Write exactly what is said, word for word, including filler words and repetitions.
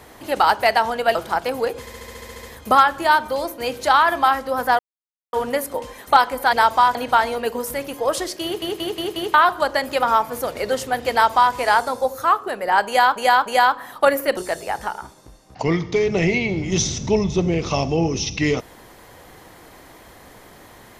के बाद पैदा होने वाले उठाते हुए भारतीय आबदोज ने चार मार्च दो हजार उन्नीस को पाकिस्तान नापाक पानियों में घुसने की कोशिश की। पाक वतन के महाफिजों ने दुश्मन के नापाक इरादों को खाक में मिला दिया दिया दिया और इससे दूर कर दिया था। खुलते नहीं इस गुल्ज़ में खामोश के